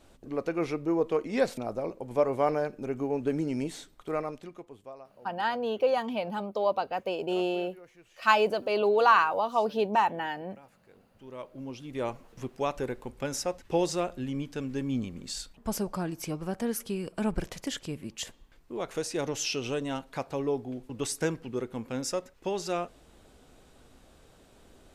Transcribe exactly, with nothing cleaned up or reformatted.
dlatego że było to i jest nadal obwarowane regułą de minimis, która nam tylko pozwala. ก่อนหน้านี้ก็ยังเห็นทำตัวปกติดีใครจะไปรู้ล่ะว่าเขาคิดแบบนั้น która umożliwia wypłatę rekompensat poza limitem de minimis. Poseł Koalicji Obywatelskiej Robert Tyszkiewicz. Była kwestia rozszerzenia katalogu dostępu do rekompensat poza